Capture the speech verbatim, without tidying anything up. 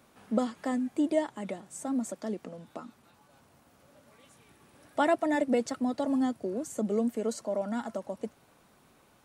bahkan tidak ada sama sekali penumpang. Para penarik becak motor mengaku sebelum virus corona atau covid